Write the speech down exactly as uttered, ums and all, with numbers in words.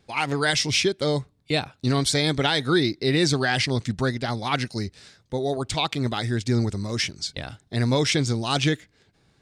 A lot of irrational shit, though. Yeah. You know what I'm saying? But I agree. It is irrational if you break it down logically. But what we're talking about here is dealing with emotions. Yeah. And emotions and logic,